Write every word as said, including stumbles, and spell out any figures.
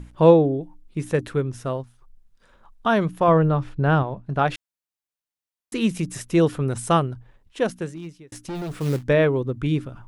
Oh, he said to himself, I am far enough now, and I shall. It's easy to steal from the sun, just as easy as stealing from the bear or the beaver.